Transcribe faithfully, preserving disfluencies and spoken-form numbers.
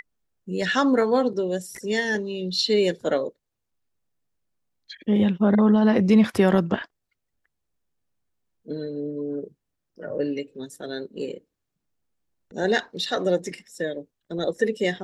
هي حمرا برضو بس يعني مش هي الفراولة. هي الفراولة؟ لا، اديني اختيارات بقى. أمم، اقول لك مثلا ايه. آه لا، مش هقدر اديك اختيارات، انا قلت لك هي